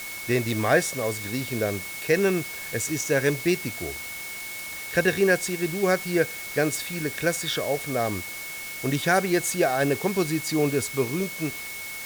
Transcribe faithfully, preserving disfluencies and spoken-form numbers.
den die meisten aus Griechenland kennen. Es ist der Rembetiko. Katharina Tsiridou hat hier ganz viele klassische Aufnahmen. Und ich habe jetzt hier eine Komposition des berühmten